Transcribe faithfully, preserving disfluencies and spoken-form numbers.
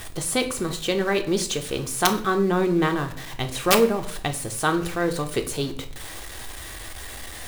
The sex must generate mischief in some unknown manner and throw it off as the sun throws off its heat.